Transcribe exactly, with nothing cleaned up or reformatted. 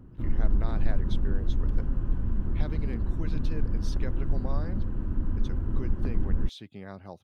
you have not had experience with it. Having an inquisitive and skeptical mind, it's a good thing when you're seeking out health